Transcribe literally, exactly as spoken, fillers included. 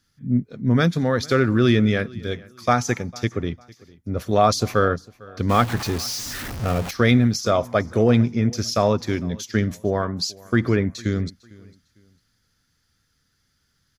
Memento mori started really in the the classic antiquity, and the philosopher Democritus uh, trained himself by going into solitude in extreme forms, frequenting tombs,